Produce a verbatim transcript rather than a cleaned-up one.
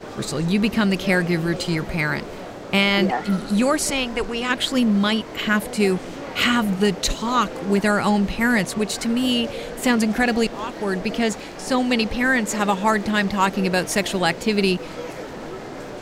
So you become the caregiver to your parent. And yes. You're saying that we actually might have to have the talk with our own parents, which to me sounds incredibly awkward because so many parents have a hard time talking about sexual activity